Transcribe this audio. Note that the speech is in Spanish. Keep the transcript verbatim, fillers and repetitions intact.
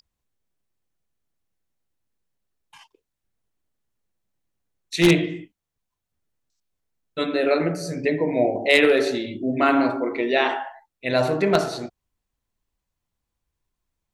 Sí, donde realmente se sentían como héroes y humanos, porque ya en las últimas